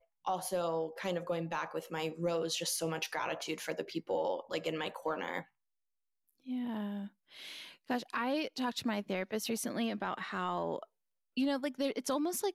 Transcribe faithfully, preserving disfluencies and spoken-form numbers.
also kind of going back with my rose, just so much gratitude for the people like in my corner. Yeah. Gosh, I talked to my therapist recently about how, you know, like there, it's almost like